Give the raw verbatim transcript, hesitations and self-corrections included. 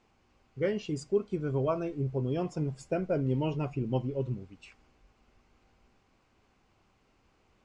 Gęsiej skórki wywołanej imponującym wstępem nie można filmowi odmówić.